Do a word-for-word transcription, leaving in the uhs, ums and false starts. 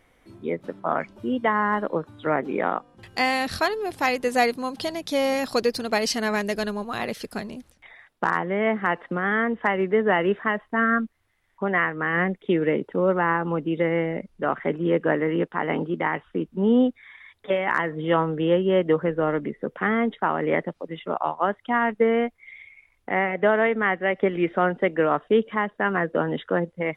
فارسی در استرالیا. خانم فرید ظریف، ممکنه که خودتون رو برای شنوندگان ما معرفی کنید؟ بله حتما. فرید ظریف هستم، هنرمند، کیوریتور و مدیر داخلی گالری پلنگی در سیدنی که از ژانویه دو هزار و بیست و پنج فعالیت خودش رو آغاز کرده. دارای مدرک لیسانس گرافیک هستم از دانشگاه تهران